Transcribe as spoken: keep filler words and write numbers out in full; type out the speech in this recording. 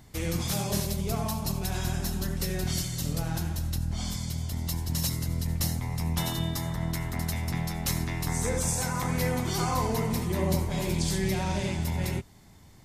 This is how you hold your patriotic faith.